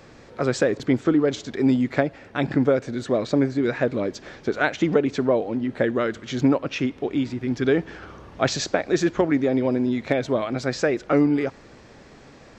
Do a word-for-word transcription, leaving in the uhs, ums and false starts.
As I say, it's been fully registered in the U K and converted as well, something to do with the headlights. So it's actually ready to roll on U K roads, which is not a cheap or easy thing to do. I suspect this is probably the only one in the U K as well. And as I say, it's only